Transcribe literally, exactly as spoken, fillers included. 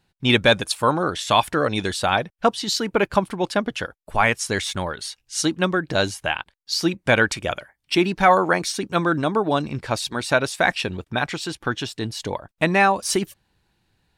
Need a bed that's firmer or softer on either side? Helps you sleep at a comfortable temperature. Quiets their snores. Sleep Number does that. Sleep better together. J D Power ranks Sleep Number number one in customer satisfaction with mattresses purchased in-store. And now, save